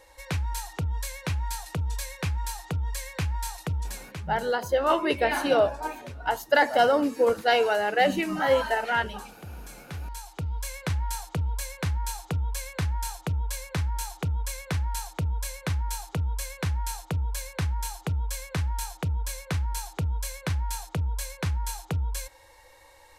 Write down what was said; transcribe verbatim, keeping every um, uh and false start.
Per la seva ubicació, es tracta d'un curs d'aigua de règim mediterrani.